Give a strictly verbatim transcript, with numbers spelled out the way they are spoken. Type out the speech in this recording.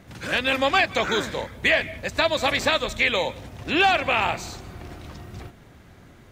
En el momento justo. Bien, estamos avisados, Kilo. ¡Larvas!